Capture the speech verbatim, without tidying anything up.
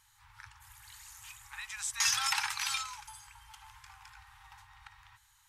I need you to stand up.